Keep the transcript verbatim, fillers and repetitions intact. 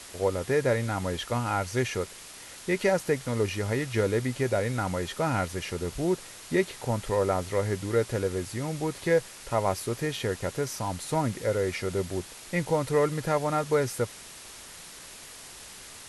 فوق‌العاده در این نمایشگاه عرضه شد. یکی از تکنولوژی‌های جالبی که در این نمایشگاه عرضه شده بود، یک کنترل از راه دور تلویزیون بود که توسط شرکت سامسونگ ارائه شده بود. این کنترل می‌تواند با استفاده